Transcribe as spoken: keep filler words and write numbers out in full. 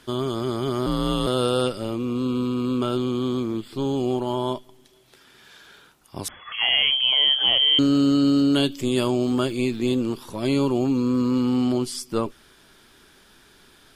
منثورا الجنة يومئذ خير مستقر